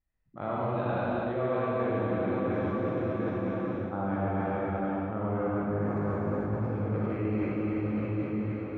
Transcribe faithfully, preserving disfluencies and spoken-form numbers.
Vamos, Nathan, yo espero tu respuesta. A ver, a ver, a ver. Me voy a poner, me voy a poner un poquito aquí.